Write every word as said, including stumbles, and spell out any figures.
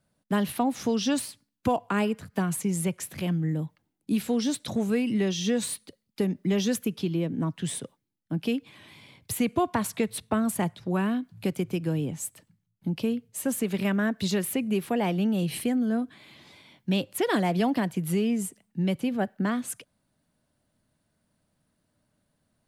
Dans le fond, il ne faut juste pas être dans ces extrêmes-là. Il faut juste trouver le juste, le juste équilibre dans tout ça. OK? Puis c'est pas parce que tu penses à toi que tu es égoïste. OK? Ça, c'est vraiment... Puis je sais que des fois, la ligne est fine, là. Mais, tu sais, dans l'avion, quand ils disent « mettez votre masque »,